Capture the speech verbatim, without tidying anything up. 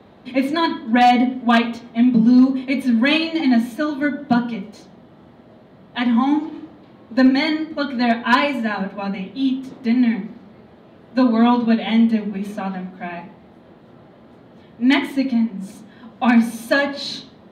It's not red, white, and blue. It's rain in a silver bucket. At home, the men pluck their eyes out while they eat dinner. The world would end if we saw them cry. Mexicans are such